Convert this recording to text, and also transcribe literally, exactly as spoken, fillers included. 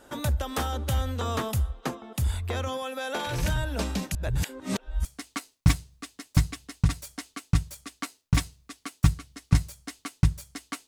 Me está matando, quiero volver a hacerlo.